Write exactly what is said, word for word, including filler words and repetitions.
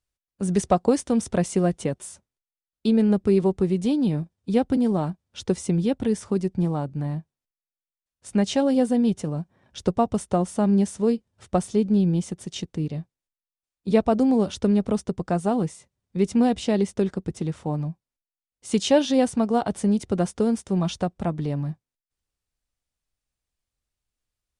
С беспокойством спросил отец. Именно по его поведению я поняла, что в семье происходит неладное. Сначала я заметила, что папа стал сам не свой в последние месяца четыре. Я подумала, что мне просто показалось, ведь мы общались только по телефону. Сейчас же я смогла оценить по достоинству масштаб проблемы.